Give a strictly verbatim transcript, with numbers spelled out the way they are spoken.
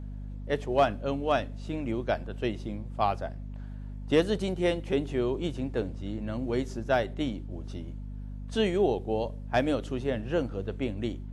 H 一 N 一 新流感的最新发展。截至今天，全球疫情等级能维持在第五级。至于我国，还没有出现任何的病例。